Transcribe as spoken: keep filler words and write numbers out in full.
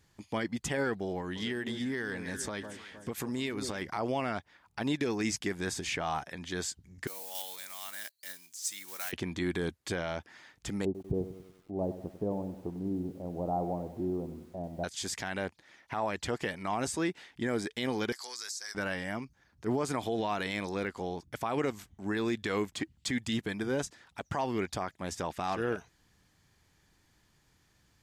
might be terrible or year to year. And it's like, but for me, it was like, I want to, I need to at least give this a shot and just go all in on it and see what I can do to, to, to make this like fulfilling for me and what I want to do. And, and that's just kind of how I took it. And honestly, you know, as analytical as I say that I am, there wasn't a whole lot of analytical. If I would have really dove too, too deep into this, I probably would have talked myself out sure. of it.